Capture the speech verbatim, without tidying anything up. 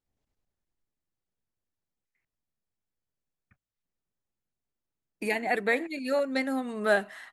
يعني أربعين مليون منهم